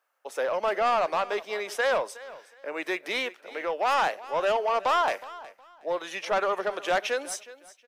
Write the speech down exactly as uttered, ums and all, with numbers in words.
We'll say, oh my God, I'm not making any sales. And we dig deep and we go, why? Well, they don't want to buy. Well, did you try to overcome objections?